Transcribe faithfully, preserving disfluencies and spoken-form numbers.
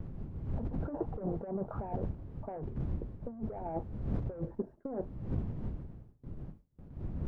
The Christian Democratic Party, C D A, was destroyed.